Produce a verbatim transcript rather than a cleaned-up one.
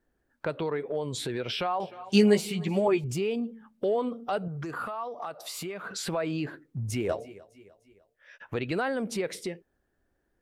который он совершал, и на седьмой день он отдыхал от всех своих дел. В оригинальном тексте